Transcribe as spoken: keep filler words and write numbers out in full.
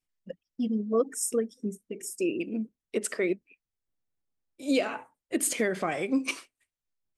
He looks like he's sixteen. It's crazy. Yeah, it's terrifying.